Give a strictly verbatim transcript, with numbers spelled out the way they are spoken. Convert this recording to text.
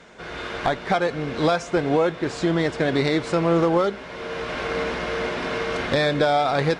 I cut it in less than wood, assuming it's going to behave similar to the wood. And uh, I hit